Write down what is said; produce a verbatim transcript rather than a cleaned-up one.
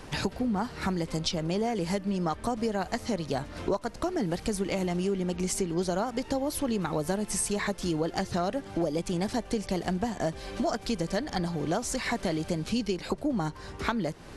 الحكومة حملة شاملة لهدم مقابر أثرية. وقد قام المركز الإعلامي لمجلس الوزراء بالتواصل مع وزارة السياحة والآثار والتي نفت تلك الأنباء، مؤكدة أنه لا صحة لتنفيذ الحكومة حملة